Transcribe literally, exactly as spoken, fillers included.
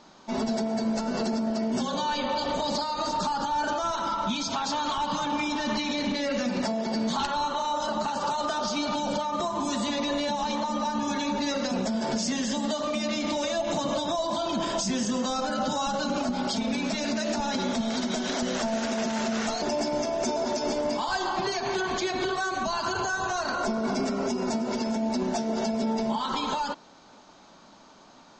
Толайыпты қосамыз қатарына, ешқашан ат өлмейді дегендердің. Қара бауыр қасқалдақ желтоқсан боп өзегіне айналған өлеңдердің. Жүз жылдық мерейтойы құтты болсын, жүз жылда бір туатын кемеңгердің ай. Ай білек тұрып кеп тұрған батырдан бар. Ақиқат